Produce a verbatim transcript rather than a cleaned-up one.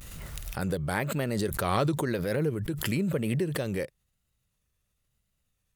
அந்த bank manager காதுக்குள்ள விரல விட்டு கிளீன் பண்ணிக்கிட்டு இருக்காங்க.